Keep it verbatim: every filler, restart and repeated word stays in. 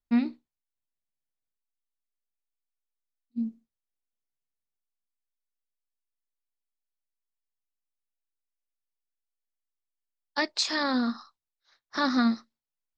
हम्म। हम्म। अच्छा। हाँ हाँ।